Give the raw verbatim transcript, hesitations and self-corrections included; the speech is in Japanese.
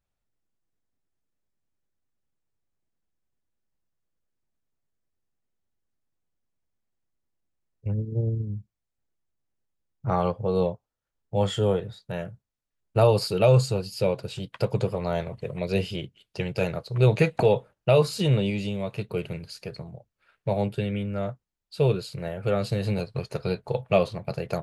うん。なるほど。面白いですね。ラオス、ラオスは実は私行ったことがないので、まあ、ぜひ行ってみたいなと。でも結構、ラオス人の友人は結構いるんですけども、まあ本当にみんな、そうですね、フランスに住んでた時とか結構ラオスの方いた